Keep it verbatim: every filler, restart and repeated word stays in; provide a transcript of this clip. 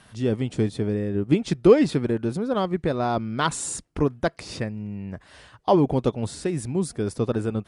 dia vinte e oito de fevereiro, vinte e dois de fevereiro de dois mil e dezenove, pela Mass Production. O álbum conta com seis músicas, totalizando